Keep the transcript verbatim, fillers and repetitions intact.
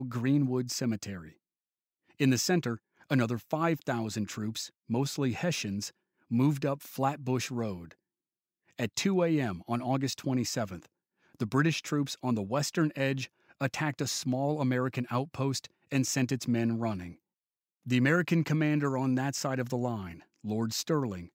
Greenwood Cemetery. In the center, another five thousand troops, mostly Hessians, moved up Flatbush Road. At two a m on August twenty-seventh, the British troops on the western edge attacked a small American outpost and sent its men running. The American commander on that side of the line, Lord Stirling,